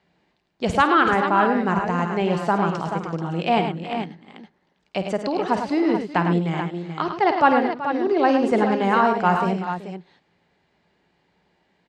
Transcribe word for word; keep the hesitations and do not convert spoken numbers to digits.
Ja samaan aikaan ymmärtää, että ne ei ole samat lasit kuin oli ennen. Että se turha syyttäminen, ajattele paljon, monilla ihmisillä menee aikaa siihen